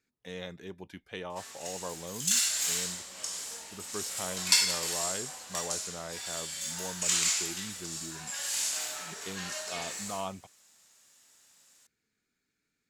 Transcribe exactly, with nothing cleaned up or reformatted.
and able to pay off all of our loans. And for the first time in our lives, my wife and I have more money in savings than we do in, in uh, non